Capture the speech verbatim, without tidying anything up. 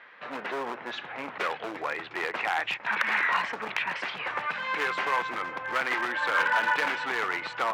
Do with this paint, there'll always be a catch. How can I possibly trust you? Pierce Brosnan, Rene Russo, and Denis Leary star